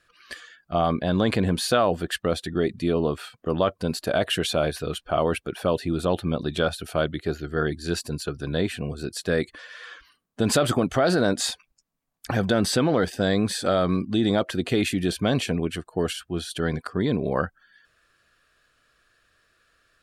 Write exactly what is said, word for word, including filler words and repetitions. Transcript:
Um, and Lincoln himself expressed a great deal of reluctance to exercise those powers, but felt he was ultimately justified because the very existence of the nation was at stake. Then subsequent presidents have done similar things um, leading up to the case you just mentioned, which, of course, was during the Korean War.